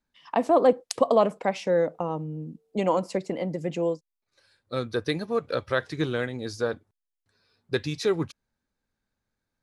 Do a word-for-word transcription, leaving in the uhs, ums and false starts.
I felt like put a lot of pressure, um, you know, on certain individuals. Uh, the thing about uh, practical learning is that the teacher would